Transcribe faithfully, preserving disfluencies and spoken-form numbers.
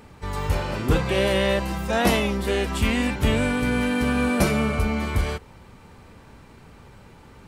Look at the things that you do.